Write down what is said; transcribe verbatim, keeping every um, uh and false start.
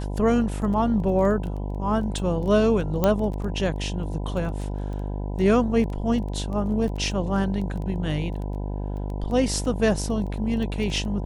Thrown from on board onto a low and level projection of the cliff, the only point on which a landing could be made, place the vessel in communication with